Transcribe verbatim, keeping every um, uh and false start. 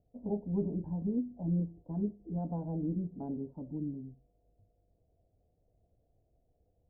Damit wurde in Paris ein nicht ganz ehrbarer Lebenswandel verbunden.